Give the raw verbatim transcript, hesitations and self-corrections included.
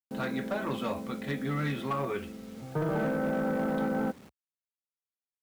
Take your pedals off, but keep your ears lowered.